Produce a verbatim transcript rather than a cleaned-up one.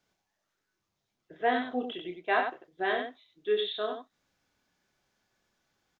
vingt route du Cap, vingt, deux cents